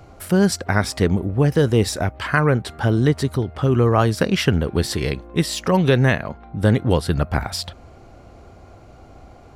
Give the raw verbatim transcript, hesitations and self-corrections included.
first asked him whether this apparent political polarization that we're seeing is stronger now than it was in the past.